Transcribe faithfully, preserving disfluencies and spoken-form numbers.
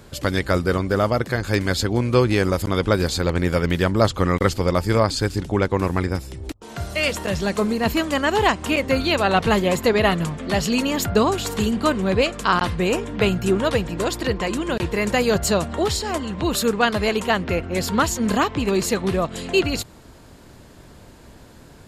España y Calderón de la Barca, en Jaime segundo, y en la zona de playas, en la avenida de Miriam Blasco. En el resto de la ciudad se circula con normalidad. Esta es la combinación ganadora que te lleva a la playa este verano. Las líneas dos, cinco, nueve, A, B, veintiuno, veintidós, treinta y uno y treinta y ocho. Usa el bus urbano de Alicante. Es más rápido y seguro. Y